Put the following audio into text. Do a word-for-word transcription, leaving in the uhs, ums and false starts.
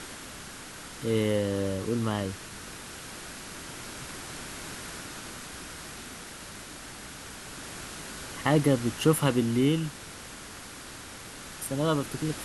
إيه قول معايا. حاجة بتشوفها بالليل، بس انا بقى بفتكر